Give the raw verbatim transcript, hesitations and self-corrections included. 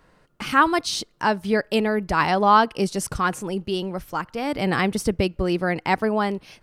how much of your inner dialogue is just constantly being reflected. And I'm just a big believer in everyone